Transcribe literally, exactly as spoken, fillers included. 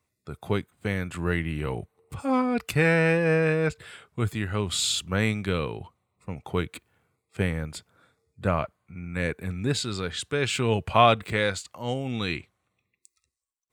the Quake Fans Radio podcast with your host Mango from Quake Fans dot net, and this is a special podcast only